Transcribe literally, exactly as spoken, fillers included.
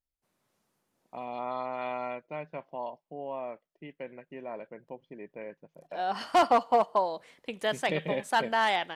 อ่าถ้าเฉพาะพวกที่เป็นนักกีฬาหรือเป็นพวกชีลีเดอร์จะใส่ เอ ได้ อ ถึงจะใส่กระโปรงสั้นได้อะนะ